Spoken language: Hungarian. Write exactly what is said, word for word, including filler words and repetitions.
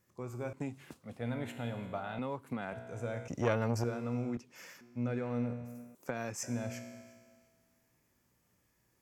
kozgatni, amit én nem is nagyon bánok, mert ezek jellemzően amúgy nagyon felszínes